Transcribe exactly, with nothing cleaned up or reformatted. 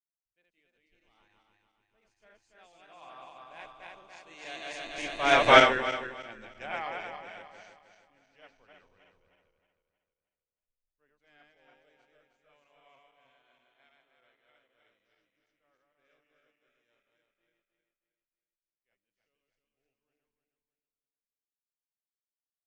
five hundred and the Dow in jeopardy. For example,